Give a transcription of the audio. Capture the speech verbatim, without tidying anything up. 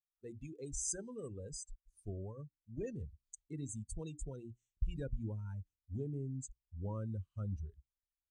they do a similar list for women. It is the twenty twenty P W I Women's one hundred.